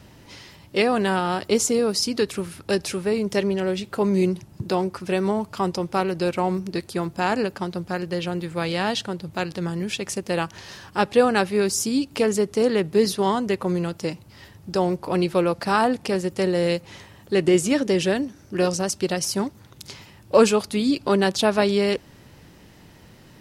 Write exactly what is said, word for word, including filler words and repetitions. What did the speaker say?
Et on a essayé aussi de trouv- euh, trouver une terminologie commune. Donc vraiment, quand on parle de Roms, de qui on parle, quand on parle des gens du voyage, quand on parle de Manouches, et cetera. Après, on a vu aussi quels étaient les besoins des communautés. Donc au niveau local, quels étaient les, les désirs des jeunes, leurs aspirations. Aujourd'hui, on a travaillé